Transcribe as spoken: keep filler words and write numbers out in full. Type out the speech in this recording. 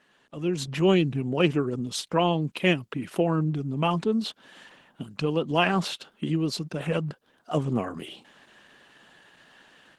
Others joined him later in the strong camp he formed in the mountains, until at last he was at the head of an army.